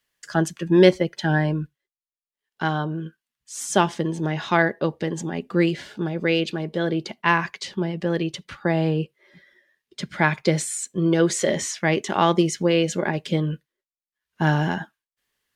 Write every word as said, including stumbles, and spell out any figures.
concept of mythic time um, softens my heart, opens my grief, my rage, my ability to act, my ability to pray, to practice gnosis, right? To all these ways where I can uh,